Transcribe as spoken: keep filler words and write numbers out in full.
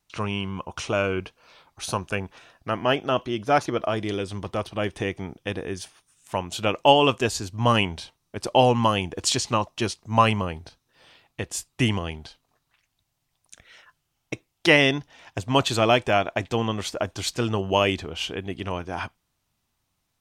stream or cloud or something. Now, it might not be exactly about idealism, but that's what I've taken it is from. So that all of this is mind. It's all mind. It's just not just my mind. It's the mind. Again, as much as I like that, I don't understand. There's still no why to it. And, you know,